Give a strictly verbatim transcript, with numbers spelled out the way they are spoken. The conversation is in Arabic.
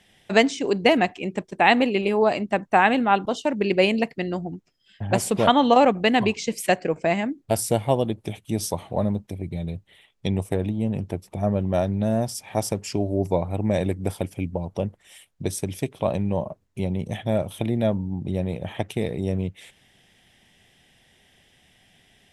ما بانش قدامك، انت بتتعامل اللي هو انت بتتعامل مع البشر باللي باين لك منهم. بس هسا سبحان الله ربنا صح. بيكشف ستره، فاهم؟ هسا هذا اللي بتحكيه صح وأنا متفق عليه، إنه فعليا أنت بتتعامل مع الناس حسب شو هو ظاهر، ما إلك دخل في الباطن. بس الفكرة إنه يعني إحنا خلينا يعني حكي يعني